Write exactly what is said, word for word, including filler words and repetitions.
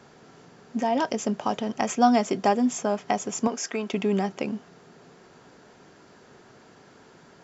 Dialogue is important as long as it doesn't serve as a smokescreen to do nothing.